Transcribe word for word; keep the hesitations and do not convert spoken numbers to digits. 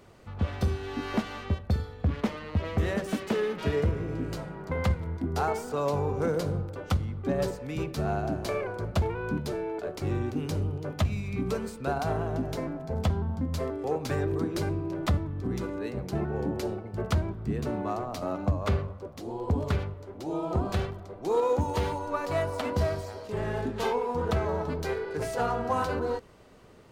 Yesterday I saw her, she passed me by. I didn't even smile, for memory breathing warm in my heart. Whoa, whoa, whoa, I guess you just can't hold on to someone with